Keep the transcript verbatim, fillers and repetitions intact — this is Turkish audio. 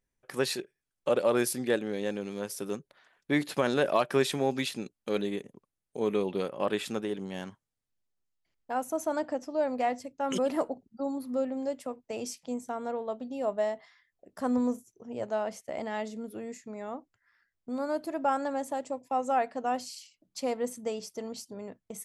Arkadaşı ar arayışım gelmiyor yani üniversiteden. Büyük ihtimalle arkadaşım olduğu için öyle öyle oluyor. Arayışında değilim yani. Ya aslında sana katılıyorum. Gerçekten böyle okuduğumuz bölümde çok değişik insanlar olabiliyor ve kanımız ya da işte enerjimiz uyuşmuyor. Bundan ötürü ben de mesela çok fazla arkadaş çevresi değiştirmiştim ünü-